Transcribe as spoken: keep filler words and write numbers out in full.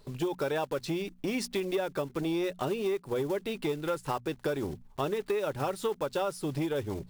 કબજો કર્યા પછી ઈસ્ટ ઇન્ડિયા કંપનીએ અહીં એક વહીવટી કેન્દ્ર સ્થાપિત કર્યું અને તે અઢારસો પચાસ સુધી રહ્યું.